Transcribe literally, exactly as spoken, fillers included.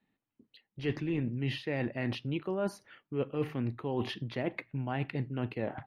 Jacqueline, Michelle and Nicholas were often called Jack, Mike and Nokia.